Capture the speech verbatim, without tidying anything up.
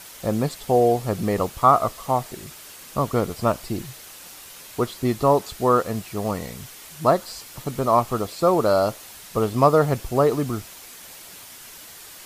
and Miss Toll had made a pot of coffee. Oh good, it's not tea. Which the adults were enjoying. Lex had been offered a soda, but his mother had politely re